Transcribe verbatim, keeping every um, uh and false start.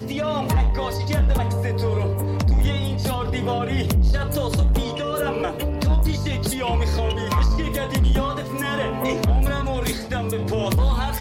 دیام حکاشی کرده مکس تو رو توی این چار دیواری شب تا صبح بیدارم من تو پیش کیا میخوابی عشق قدیم یادت نره عمرم رو ریختم به پا